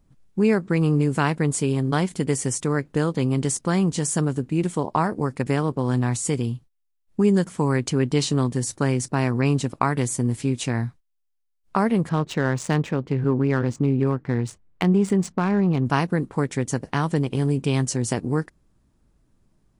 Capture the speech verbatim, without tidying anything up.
We are bringing new vibrancy and life to this historic building and displaying just some of the beautiful artwork available in our city. We look forward to additional displays by a range of artists in the future. Art and culture are central to who we are as New Yorkers, and these inspiring and vibrant portraits of Alvin Ailey dancers at work